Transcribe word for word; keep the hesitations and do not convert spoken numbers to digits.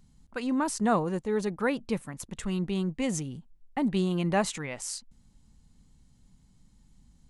But you must know that there is a great difference between being busy and being industrious.